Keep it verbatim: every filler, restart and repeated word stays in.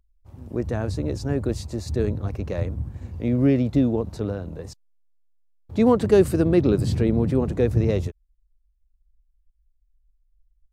with dowsing. It's no good just doing it like a game. You really do want to learn this. Do you want to go for the middle of the stream or do you want to go for the edge?